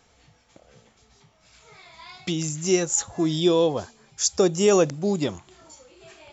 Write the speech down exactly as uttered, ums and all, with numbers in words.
пиздец хуево что делать будем